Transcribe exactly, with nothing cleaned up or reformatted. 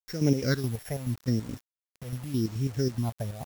So many uttered the same thing. Indeed, he heard nothing else.